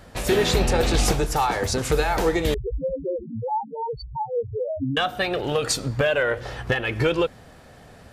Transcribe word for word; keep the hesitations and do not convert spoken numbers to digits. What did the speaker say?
Finishing touches to the tires, and for that we're going to use nothing looks better than a good look.